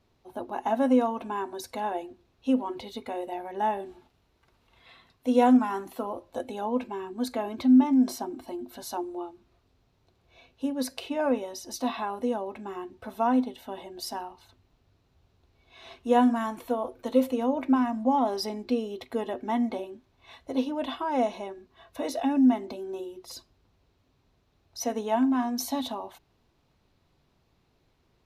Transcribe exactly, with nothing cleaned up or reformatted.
that wherever the old man was going, he wanted to go there alone. The young man thought that the old man was going to mend something for someone. He was curious as to how the old man provided for himself. Young man thought that if the old man was indeed good at mending, that he would hire him for his own mending needs. So the young man set off